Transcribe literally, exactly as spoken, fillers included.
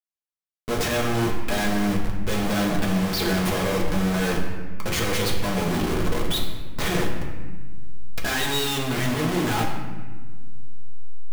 with him and Big Ben and Instagram photo and their atrocious Bumblebee uniforms. I mean, I mean, maybe not.